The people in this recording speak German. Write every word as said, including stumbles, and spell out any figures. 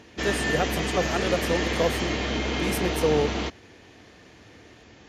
Das, ihr habt sonst noch andere Nationen getroffen, die es mit so